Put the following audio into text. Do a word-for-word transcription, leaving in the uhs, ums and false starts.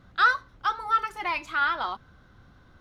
เอ้าเอามึงว่านักแสดงช้าเหรอ